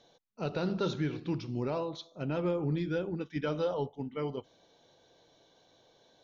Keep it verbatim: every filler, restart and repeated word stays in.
A tantes virtuts morals anava unida una tirada al conreu de fruita.